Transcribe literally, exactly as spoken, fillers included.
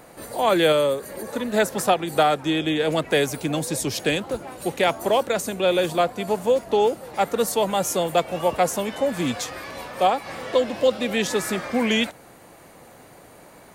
Olha, o crime de responsabilidade ele é uma tese que não se sustenta, porque a própria Assembleia Legislativa votou a transformação da convocação em convite, tá? Então, do ponto de vista assim, político,